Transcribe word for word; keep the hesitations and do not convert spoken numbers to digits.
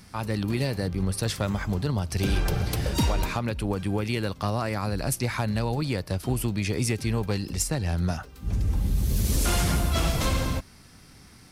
بعد الولادة بمستشفى محمود المصري. والحملة الدولية للقضاء على الأسلحة النووية تفوز بجائزة نوبل للسلام.